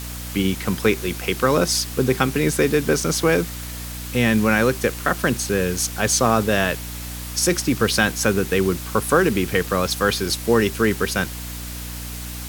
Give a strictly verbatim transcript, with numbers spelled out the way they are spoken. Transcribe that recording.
be completely paperless with the companies they did business with. And when I looked at preferences, I saw that sixty percent said that they would prefer to be paperless versus forty-three percent